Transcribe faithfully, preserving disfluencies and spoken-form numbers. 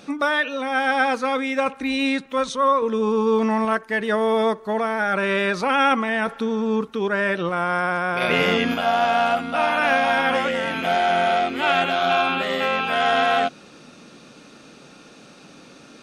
Bella sa vita triste e solo, non la quería colare, sa me a torturella.